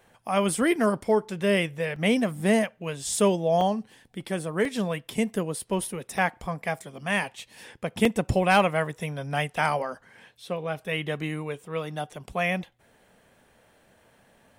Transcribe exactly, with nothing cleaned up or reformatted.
I was reading a report today that main event was so long because originally Kenta was supposed to attack Punk after the match, but Kenta pulled out of everything the ninth hour, so left A E W with really nothing planned.